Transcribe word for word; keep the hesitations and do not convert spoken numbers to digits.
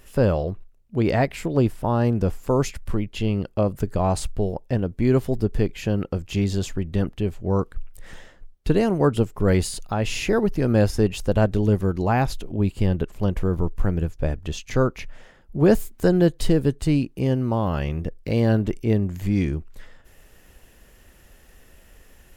fell, we actually find the first preaching of the gospel and a beautiful depiction of Jesus' redemptive work. Today on Words of Grace, I share with you a message that I delivered last weekend at Flint River Primitive Baptist Church with the Nativity in mind and in view.